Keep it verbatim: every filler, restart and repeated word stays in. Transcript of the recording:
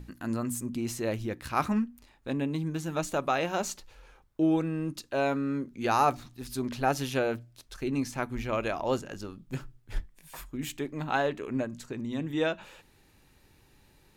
Ansonsten gehst du ja hier krachen, wenn du nicht ein bisschen was dabei hast. Und ähm, ja, so ein klassischer Trainingstag, wie schaut der aus? Also wir frühstücken halt und dann trainieren wir.